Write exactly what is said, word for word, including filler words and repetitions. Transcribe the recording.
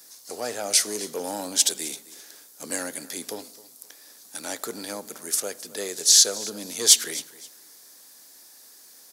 The White House really belongs to the American people, and I couldn't help but reflect today that seldom in history